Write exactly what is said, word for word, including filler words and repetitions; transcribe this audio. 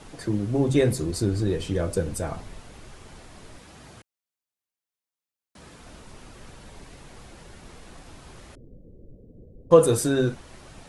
土木建筑是不是也需要证照？或者是